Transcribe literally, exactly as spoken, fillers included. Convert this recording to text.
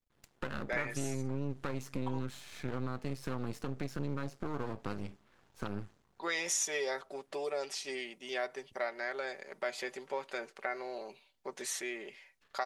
pra, pra ver um país que nos chama a atenção, mas estamos pensando em mais pra Europa ali, sabe? Conhecer a cultura antes de, de adentrar nela é bastante importante para não acontecer